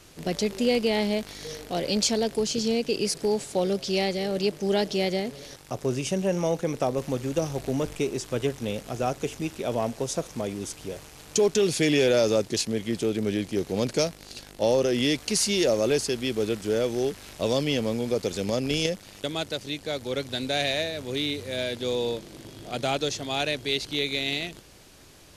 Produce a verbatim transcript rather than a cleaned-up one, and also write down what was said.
Budget दिया गया है और इंशाल्लाह कोशिश है कि इसको फॉलो किया जाए और ये पूरा किया जाए। अपोजिशन रहनुमाओं के मुताबिक मौजूदा हुकूमत के इस बजट ने आज़ाद कश्मीर की आवाम को सख्त मायूस किया। टोटल फेलियर है आज़ाद कश्मीर की चौधरी मजीद की हुकूमत का, और ये किसी हवाले से भी बजट जो है वो अवामी मांगों का तर्जमान नहीं है। जमा तफरीक का गोरख धंधा है, वही जो अदाद व शुमार हैं पेश किए गए हैं।